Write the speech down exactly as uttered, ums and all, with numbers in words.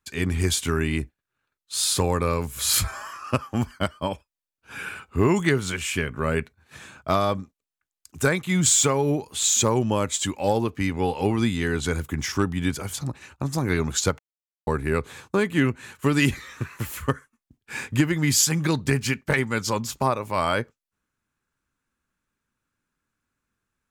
in history, sort of, somehow. Who gives a shit, right? Um, thank you so, so much to all the people over the years that have contributed. I sound like, I don't sound like I'm accepting award here. Thank you for the for giving me single digit payments on Spotify.